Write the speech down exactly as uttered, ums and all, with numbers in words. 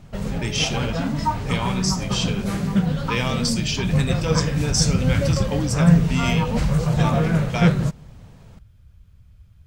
They should. They honestly should. They honestly should. And it doesn't necessarily matter. It doesn't always have to be um, back